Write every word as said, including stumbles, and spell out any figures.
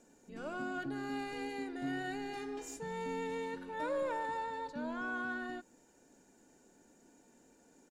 Your name in secret